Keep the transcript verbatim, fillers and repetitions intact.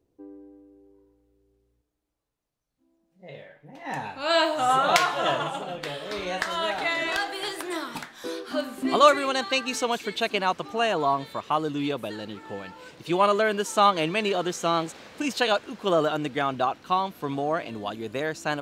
There, yeah. Oh, so good, so good. Hey, that's okay. Hello everyone, and thank you so much for checking out the play along for Hallelujah by Leonard Cohen. If you want to learn this song and many other songs, please check out ukulele underground dot com for more, and while you're there, sign up